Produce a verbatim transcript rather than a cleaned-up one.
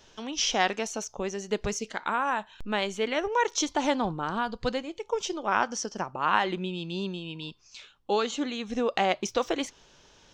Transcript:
não enxerga essas coisas e depois fica, ah, mas ele era um artista renomado, poderia ter continuado o seu trabalho, mimimi, mimimi. Hoje o livro é Estou Feliz